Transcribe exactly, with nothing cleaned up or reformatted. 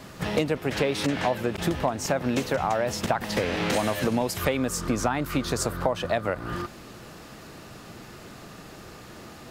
interpretation of the two point seven liter R S ducktail, one of the most famous design features of Porsche ever.